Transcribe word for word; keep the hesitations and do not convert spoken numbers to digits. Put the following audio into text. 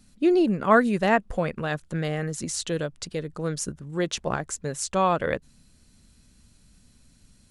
"You needn't argue that point," laughed the man as he stood up to get a glimpse of the rich blacksmith's daughter.